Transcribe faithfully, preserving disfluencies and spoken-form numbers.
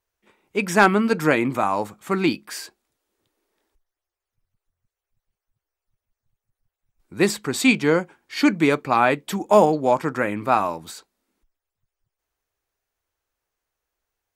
Examine the drain valve for leaks. This procedure should be applied to all water drain valves.